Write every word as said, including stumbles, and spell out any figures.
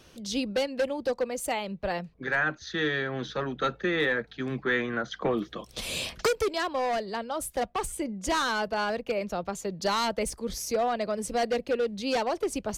G, benvenuto come sempre. Grazie, un saluto a te e a chiunque è in ascolto. Continuiamo la nostra passeggiata, perché insomma passeggiata, escursione, quando si parla di archeologia a volte si passa